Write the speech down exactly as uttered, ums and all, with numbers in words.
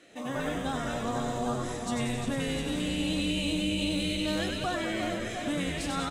जिब्रील पर